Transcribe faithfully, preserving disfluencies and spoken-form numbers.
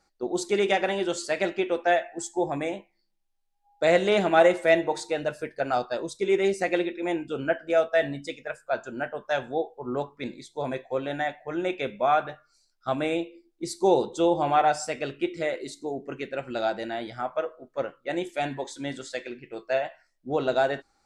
तो उसके लिए क्या करेंगे, जो साइकिल किट होता है उसको हमें पहले हमारे फैन बॉक्स के अंदर फिट करना होता है। उसके लिए देखिए साइकिल किट में जो नट दिया होता है, नीचे की तरफ का जो नट होता है वो और लॉक पिन, इसको हमें खोल लेना है। खोलने के बाद हमें इसको जो हमारा साइकिल किट है इसको ऊपर की तरफ लगा देना है, यहाँ पर ऊपर यानी फैन बॉक्स में जो साइकिल किट होता है वो लगा देते